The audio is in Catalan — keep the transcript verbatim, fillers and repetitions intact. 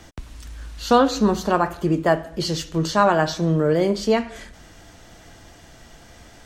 Sols mostrava activitat i s'expulsava la somnolència